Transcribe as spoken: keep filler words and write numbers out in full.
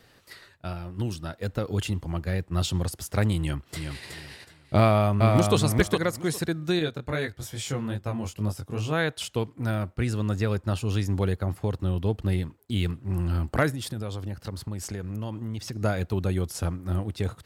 нужно. Это очень помогает нашему распространению. А, а, ну что ж, аспекты ну, городской ну, среды — это проект, посвященный тому, что нас окружает, что а, призвано делать нашу жизнь более комфортной, удобной и а, праздничной даже в некотором смысле. Но не всегда это удается а, у тех,